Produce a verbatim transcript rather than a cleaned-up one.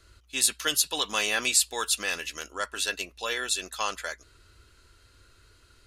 He is a principal at Miami Sports Management, representing players in contract.